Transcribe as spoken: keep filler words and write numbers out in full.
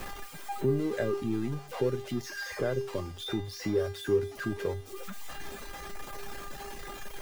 Unu el ili portis ŝarpon sub sia surtuko.